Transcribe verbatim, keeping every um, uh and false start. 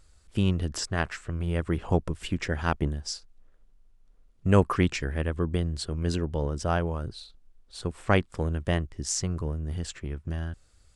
fiend had snatched from me every hope of future happiness. No creature had ever been so miserable as I was, so frightful an event is single in the history of man.